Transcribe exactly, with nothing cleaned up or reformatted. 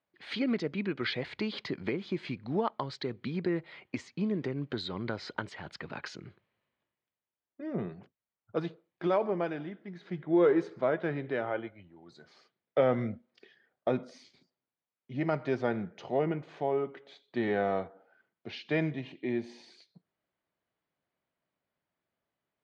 viel mit der Bibel beschäftigt. Welche Figur aus der Bibel ist Ihnen denn besonders ans Herz gewachsen? Hm. Also ich glaube, meine Lieblingsfigur ist weiterhin der heilige Josef. Ähm, als jemand, der seinen Träumen folgt, der beständig ist,